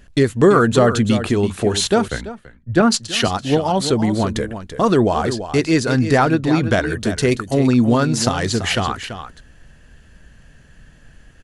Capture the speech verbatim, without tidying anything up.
If birds are to be killed for stuffing, dust shot will also be wanted. Otherwise, it is undoubtedly better to take only one size of shot.